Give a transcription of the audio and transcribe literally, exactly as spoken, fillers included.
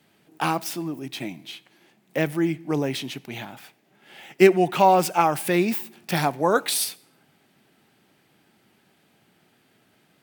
absolutely change every relationship we have. It will cause our faith to have works.